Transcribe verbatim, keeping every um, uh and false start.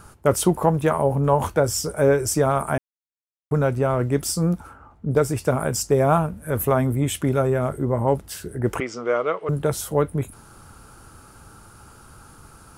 Dazu kommt ja auch noch, dass äh, es ja hundert Jahre Gibson, dass ich da als der äh, Flying V-Spieler ja überhaupt gepriesen werde. Und das freut mich.